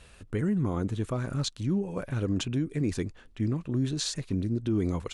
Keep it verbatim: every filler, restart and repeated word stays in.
Bear in mind that if I ask you or Adam to do anything, do not lose a second in the doing of it.